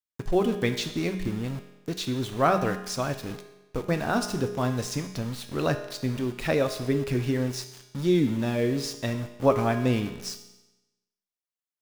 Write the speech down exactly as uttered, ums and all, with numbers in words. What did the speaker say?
The porter ventured the opinion that she was rather excited, but when asked to define the symptoms, relapsed into a chaos of incoherence, you knows, and what I means.